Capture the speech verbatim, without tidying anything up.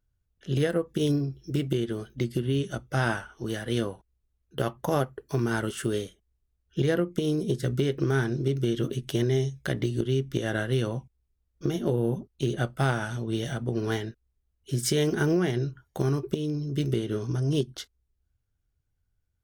Lyero piny bibedo digri apar wi aryo, dok kot omaro cwe. Lyero piny I cabit man bibedo I kine ka digri pyeraryo me o I apar wi abungwen. I ceng angwen kono piny bibedo mangic.